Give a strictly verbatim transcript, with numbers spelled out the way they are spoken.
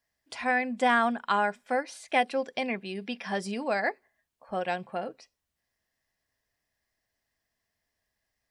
turned down our first scheduled interview because you were, quote unquote,